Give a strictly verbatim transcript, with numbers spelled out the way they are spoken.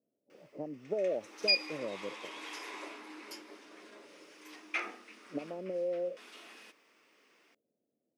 Han vakar över oss. När man är